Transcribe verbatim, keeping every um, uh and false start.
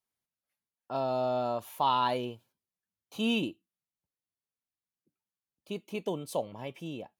เอ่อไฟล์ที่ที่ที่ตุลส่งมาให้พี่อะ